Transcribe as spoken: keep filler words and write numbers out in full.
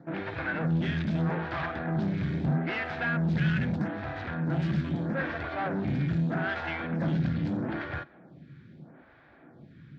Yes, I'm running.